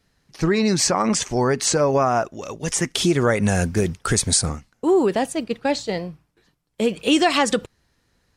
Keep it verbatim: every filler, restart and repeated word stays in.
Three new songs for it. So uh, what's the key to writing a good Christmas song? Ooh, that's a good question. It either has to